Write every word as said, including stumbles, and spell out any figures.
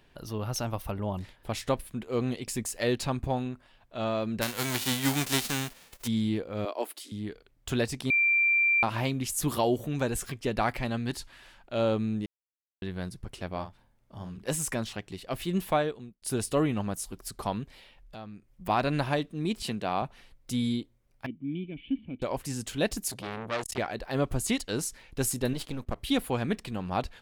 also hast du einfach verloren. Verstopft mit irgendeinem X X L-Tampon, ähm, dann irgendwelche Jugendlichen, die äh, auf die Toilette gehen, heimlich zu rauchen, weil das kriegt ja da keiner mit. Ähm, die, die werden super clever. Um, es ist ganz schrecklich. Auf jeden Fall, um zu der Story nochmal zurückzukommen, ähm, war dann halt ein Mädchen da, die halt mega Schiss hatte, auf diese Toilette zu gehen, weil es ja halt einmal passiert ist, dass sie dann nicht genug Papier vorher mitgenommen hat